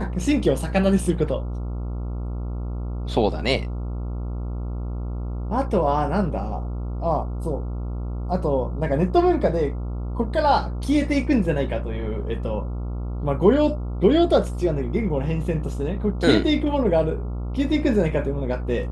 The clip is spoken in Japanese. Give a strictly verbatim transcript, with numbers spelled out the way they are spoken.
新居を魚ですること。そうだね。あとは、なんだあ、そう。あと、なんかネット文化で、ここから消えていくんじゃないかという、えっと、まあ、御用、御用とは違うんだけど、言語の変遷としてね、こう消えていくものがある、うん、消えていくんじゃないかというものがあって、